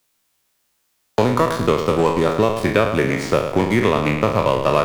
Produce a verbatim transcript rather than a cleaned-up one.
Olin kaksitoistavuotias lapsi Dublinissa, kun Irlannin tasavalta